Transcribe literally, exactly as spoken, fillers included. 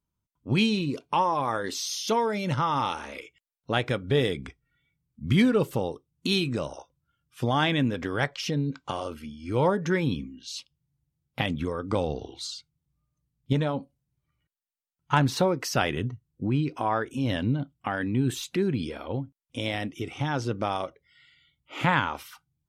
We are soaring high like a big, beautiful eagle, flying in the direction of your dreams and your goals. You know, I'm so excited. We are in our new studio, and it has about half